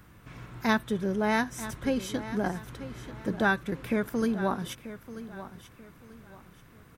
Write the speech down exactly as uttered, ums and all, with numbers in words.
After the last After patient the last left, patient the doctor carefully the doctor washed. Carefully washed.